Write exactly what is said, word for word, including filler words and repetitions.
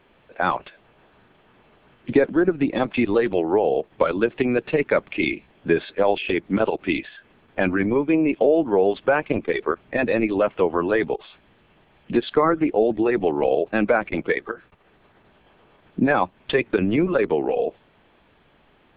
out. Get rid of the empty label roll by lifting the take-up key, this L-shaped metal piece, and removing the old roll's backing paper and any leftover labels. Discard the old label roll and backing paper. Now, take the new label roll,